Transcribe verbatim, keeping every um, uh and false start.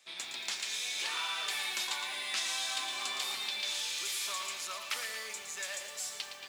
With songs of praises